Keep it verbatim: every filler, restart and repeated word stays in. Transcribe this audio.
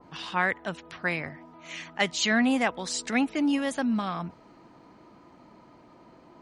a heart of prayer, a journey that will strengthen you as a mom